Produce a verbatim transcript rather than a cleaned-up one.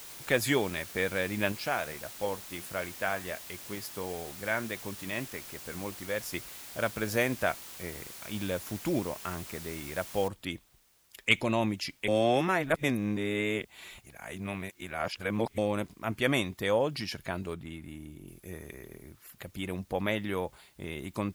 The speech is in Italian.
occasione per rilanciare i rapporti fra l'Italia e questo grande continente che per molti versi rappresenta eh, il futuro anche dei rapporti economici. Oh, ma il nome illustreremo ampiamente oggi, cercando di, di eh, capire un po' meglio eh, i contesti